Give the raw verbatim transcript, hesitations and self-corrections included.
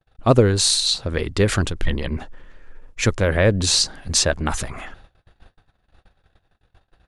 Others, of a different opinion, shook their heads and said nothing.